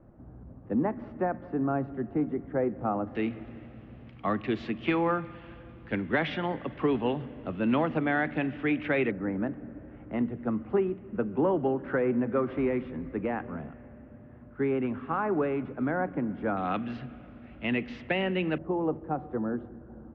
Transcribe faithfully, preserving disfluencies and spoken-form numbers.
The next steps in my strategic trade policy are to secure congressional approval of the North American Free Trade Agreement and to complete the global trade negotiations, the GATT-RAM, creating high-wage American jobs and expanding the pool of customers